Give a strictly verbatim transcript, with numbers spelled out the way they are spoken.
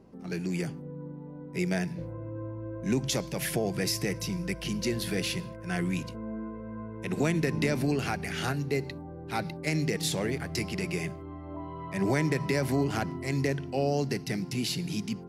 Hallelujah. Amen. Luke chapter four verse thirteen, the King James Version, and I read, and when the devil had handed had ended sorry I take it again and when the devil had ended all the temptation, he departed